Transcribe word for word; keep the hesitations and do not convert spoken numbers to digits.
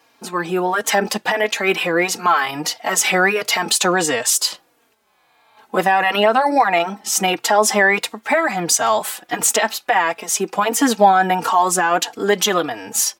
where he will attempt to penetrate Harry's mind as Harry attempts to resist. Without any other warning, Snape tells Harry to prepare himself and steps back as he points his wand and calls out Legilimens,